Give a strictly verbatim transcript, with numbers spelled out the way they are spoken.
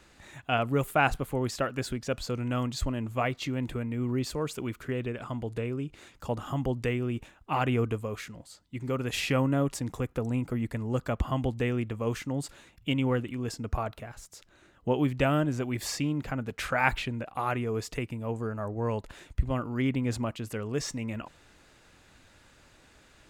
Uh, real fast before we start this week's episode of Known, just want to invite you into a new resource that we've created at Humble Daily called Humble Daily Audio Devotionals. You can go to the show notes and click the link, or you can look up Humble Daily Devotionals anywhere that you listen to podcasts. What we've done is that we've seen kind of the traction that audio is taking over in our world. People aren't reading as much as they're listening, and